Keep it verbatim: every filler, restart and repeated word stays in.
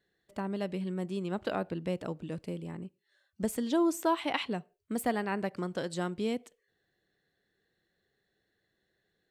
تعملها بهالمدينة، ما بتقعد بالبيت أو بالأوتيل يعني. بس الجو الصاحي أحلى. مثلا عندك منطقة جامبيت